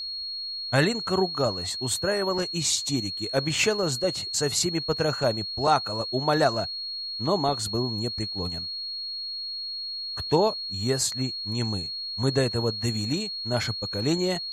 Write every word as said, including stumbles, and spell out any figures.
Алинка ругалась, устраивала истерики, обещала сдать со всеми потрохами, плакала, умоляла, но Макс был непреклонен. Кто, если не мы? Мы до этого довели наше поколение